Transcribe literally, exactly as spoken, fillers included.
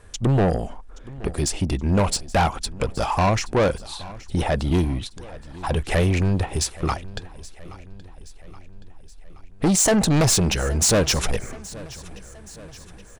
the more, because he did not doubt but the harsh words he had used had occasioned his flight. He sent a messenger in search of him.